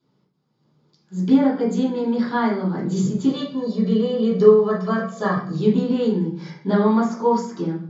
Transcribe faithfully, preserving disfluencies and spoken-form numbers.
Сберакадемия Михайлова. Десятилетний юбилей Ледового дворца. Юбилейный. Новомосковске.